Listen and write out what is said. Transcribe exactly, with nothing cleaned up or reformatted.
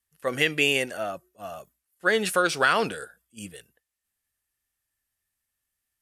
from him being a, a fringe first rounder, even.